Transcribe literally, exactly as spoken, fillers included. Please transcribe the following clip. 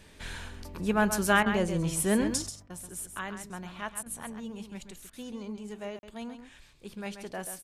jemand zu sein, der sie nicht sind. Das ist eines meiner Herzensanliegen. Ich möchte Frieden in diese Welt bringen. Ich möchte, dass